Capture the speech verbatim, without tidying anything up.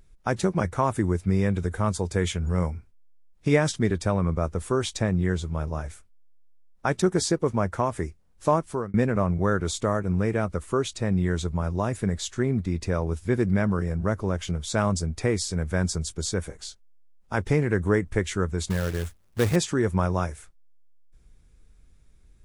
I took my coffee with me into the consultation room. He asked me to tell him about the first ten years of my life. I took a sip of my coffee, thought for a minute on where to start, and laid out the first ten years of my life in extreme detail with vivid memory and recollection of sounds and tastes and events and specifics. I painted a great picture of this narrative, the history of my life.